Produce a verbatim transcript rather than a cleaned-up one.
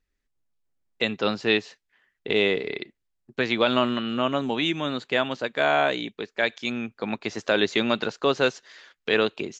Entonces, eh, pues igual no, no, no nos movimos, nos quedamos acá y pues cada quien como que se estableció en otras cosas, pero que